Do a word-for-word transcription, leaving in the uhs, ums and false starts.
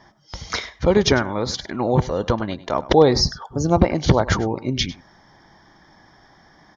Photojournalist and author Dominique Darbois was another intellectual in G.